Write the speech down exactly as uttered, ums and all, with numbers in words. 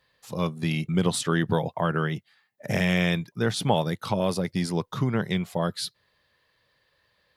of the middle cerebral artery. And they're small. They cause like these lacunar infarcts.